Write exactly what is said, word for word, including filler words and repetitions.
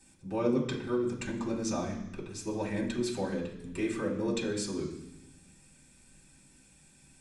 The boy looked at her with a twinkle in his eye, put his little hand to his forehead, and gave her a military salute.